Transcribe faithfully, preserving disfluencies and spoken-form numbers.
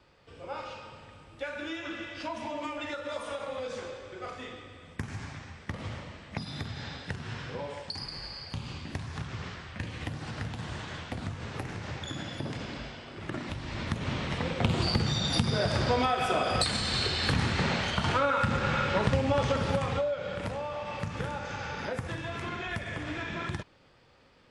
Ça marche? quatre dribbles, changement de main obligatoire sur la progression. C'est parti. Off. C'est pas mal ça. un, changement de main chaque fois. deux, trois, quatre, restez bien.